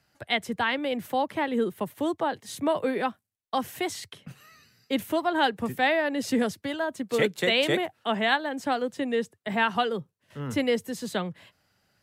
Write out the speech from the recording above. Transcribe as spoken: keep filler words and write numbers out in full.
er til dig med en forkærlighed for fodbold, små øer og fisk. Et fodboldhold på Færøerne søger spillere til både check, check, dame- check. og herrelandsholdet til næste, herreholdet mm. til næste sæson.